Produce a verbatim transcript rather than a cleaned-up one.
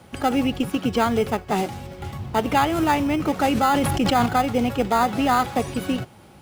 कभी भी किसी की जान ले सकता है। अधिकारियों लाइनमैन को कई बार इसकी जानकारी देने के बाद भी आज तक किसी